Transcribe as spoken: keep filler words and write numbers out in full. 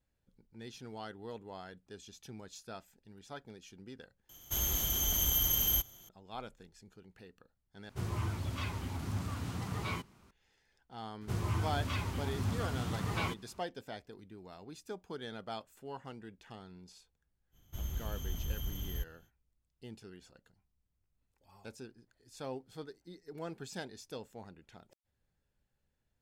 nationwide, worldwide, there's just too much stuff in recycling that shouldn't be there. A lot of things, including paper. And that, um, but but it, here in Lake County, despite the fact that we do well, we still put in about four hundred tons of garbage every year into the recycling. Wow. That's a so so the one percent is still four hundred tons.